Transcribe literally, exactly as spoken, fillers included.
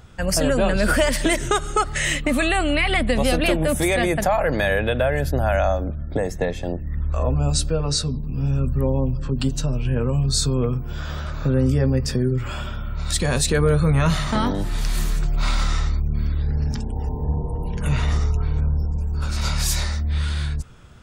Jag måste lugna mig själv. Ni får lugna er lite. Varför jag tog fel gitarr med det? Det där är en sån här uh, PlayStation. Ja, men jag spelar så uh, bra på gitarr då, så den ger mig tur. Ska jag, ska jag börja sjunga? Ja. Mm.